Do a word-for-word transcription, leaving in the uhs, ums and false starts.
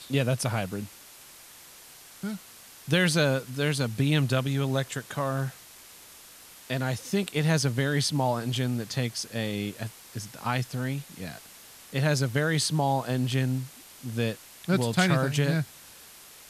Yeah, that's a hybrid. Huh. There's a there's a B M W electric car, and I think it has a very small engine that takes a, a is it the i three? Yeah, it has a very small engine that that's will charge thing, it, yeah.